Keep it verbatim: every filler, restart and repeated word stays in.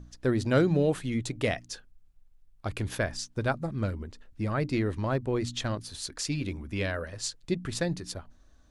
There is no more for you to get." I confess that at that moment the idea of my boy's chance of succeeding with the heiress did present itself.